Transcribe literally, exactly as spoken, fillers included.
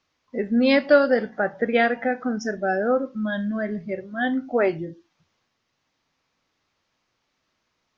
Es nieto del patriarca conservador Manuel Germán Cuello.